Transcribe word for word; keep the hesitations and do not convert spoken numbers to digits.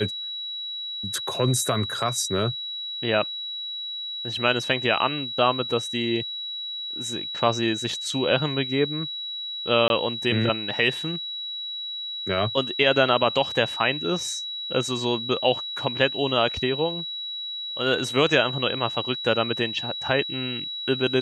konstant krass, ne? Ja. Ich meine, es fängt ja an damit, dass die quasi sich zu Eren begeben äh, und dem mhm. dann helfen. Ja. Und er dann aber doch der Feind ist. Also so auch komplett ohne Erklärung. Und es wird ja einfach nur immer verrückter, da mit den Titan-Abilities